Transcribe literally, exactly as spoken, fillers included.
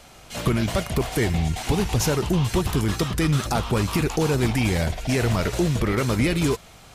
Con el Pack Top diez podés pasar un puesto del Top diez a cualquier hora del día y armar un programa diario